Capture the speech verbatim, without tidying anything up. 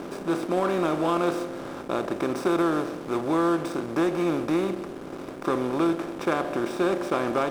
This morning I want us uh, to consider the words digging deep from Luke chapter six. I invite